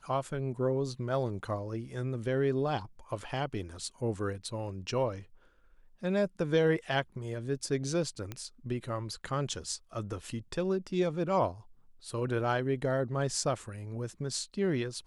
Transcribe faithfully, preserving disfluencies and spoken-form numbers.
often grows melancholy in the very lap of happiness over its own joy, and at the very acme of its existence becomes conscious of the futility of it all, so did I regard my suffering with mysterious